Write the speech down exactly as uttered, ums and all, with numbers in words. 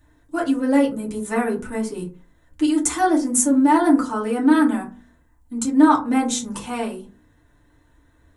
What you relate may be very pretty, but you tell it in so melancholy a manner, and do not mention Kay."